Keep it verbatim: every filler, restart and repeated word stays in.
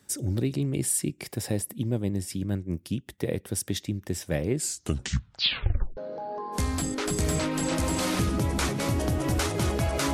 unregelmäßig. Das heißt, immer wenn es jemanden gibt, der etwas Bestimmtes weiß, dann gibt's.